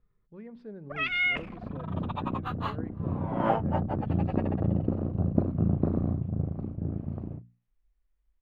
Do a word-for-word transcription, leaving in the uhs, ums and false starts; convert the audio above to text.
Williamson and Lee slowed the sled as it came very close to the expedition.